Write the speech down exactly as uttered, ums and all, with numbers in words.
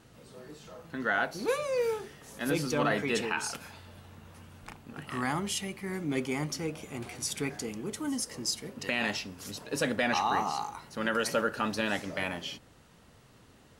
Congrats. And this Big is what I creatures. did have. Ground Shaker, Megantic, and Constricting. Which one is Constricting? Banishing. It's like a banish ah, breeze. So whenever okay. a sliver comes in, I can banish.